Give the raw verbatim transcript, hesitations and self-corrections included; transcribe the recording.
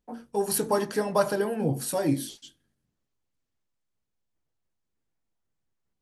ou você pode criar um batalhão novo, só isso.